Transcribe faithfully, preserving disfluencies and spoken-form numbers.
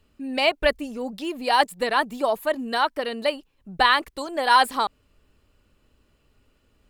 ਮੈਂ ਪ੍ਰਤੀਯੋਗੀ ਵਿਆਜ ਦਰਾਂ ਦੀ ਔਫ਼ਰ ਨਾ ਕਰਨ ਲਈ ਬੈਂਕ ਤੋਂ ਨਾਰਾਜ਼ ਹਾਂ।